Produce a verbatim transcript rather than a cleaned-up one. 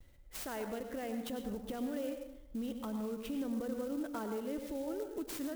cyber क्राईमच्या धोक्यामुळे मी अनोळखी नंबरवरून आलेले फोन उचलत